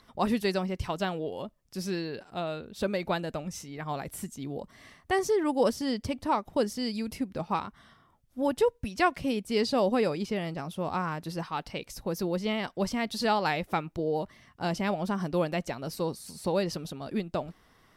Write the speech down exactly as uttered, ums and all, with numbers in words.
我要去追踪一些挑战我就是呃审美观的东西，然后来刺激我。但是如果是 TikTok 或者是 YouTube 的话，我就比较可以接受会有一些人讲说啊，就是 hot takes， 或者是我现在我现在就是要来反驳呃现在网络上很多人在讲的所所谓的什么什么运动。